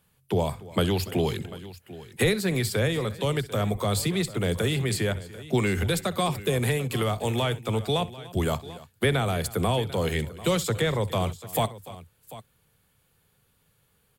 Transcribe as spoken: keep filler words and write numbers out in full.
Tuo mä just luin. Helsingissä ei ole toimittajan mukaan sivistyneitä ihmisiä, kun yhdestä kahteen henkilöä on laittanut lappuja venäläisten autoihin, joissa kerrotaan fuck.